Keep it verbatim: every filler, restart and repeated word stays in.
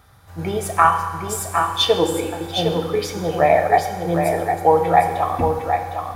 These acts, these acts chivalry became increasingly rare as Peninsula or Dragon Dawn.